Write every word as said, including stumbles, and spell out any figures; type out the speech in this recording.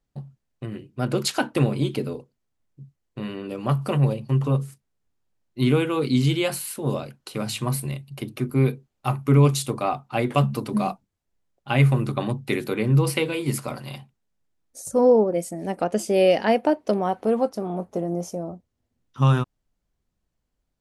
うん。まあ、どっち買ってもいいけど、うん、でも Mac の方が本当いろいろいじりやすそうな気はしますね。結局、Apple Watch とか iPad とうん。か iPhone とか持ってると連動性がいいですからね。そうですね。なんか私、iPad も Apple Watch も持ってるんですよ。はい。